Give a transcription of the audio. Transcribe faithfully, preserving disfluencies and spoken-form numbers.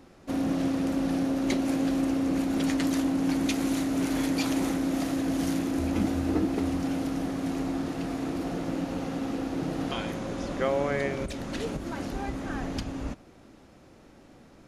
Going.